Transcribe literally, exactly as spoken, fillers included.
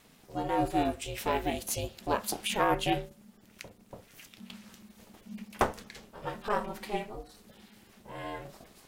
Lenovo G five eighty laptop charger, and my pile of cables. Um,